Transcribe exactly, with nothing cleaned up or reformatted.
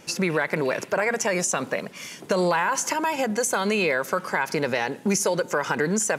to be reckoned with. But I gotta tell you something. The last time I had this on the air for a crafting event, we sold it for one hundred seventy dollars.